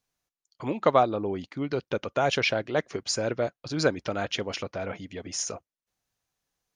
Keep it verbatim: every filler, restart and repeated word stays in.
A munkavállalói küldöttet a társaság legfőbb szerve az üzemi tanács javaslatára hívja vissza.